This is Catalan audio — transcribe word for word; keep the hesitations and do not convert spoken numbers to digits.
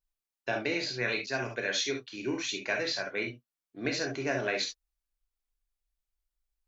També es realitzà l'operació quirúrgica de cervell més antiga de la història.